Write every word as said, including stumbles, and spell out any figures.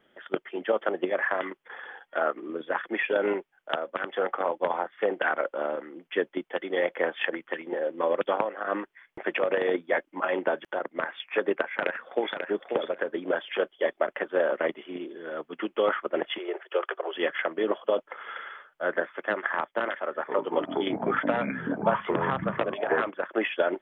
صد و پنجاه تن دیگر هم زخمی شدن و همچنان که آگاه هستند در جدیدترین یکی از شدیدترین موردها هم انفجار یک ماین در مسجد در شهر خوست. البته در این مسجد یک مرکز رایدهی وجود داشت و در نتیجه انفجار که روز یکشنبه رخ داد دست کم هفده نفر از افراد مالکی کشته و سی و هفت نفر دیگر هم زخمی شدند.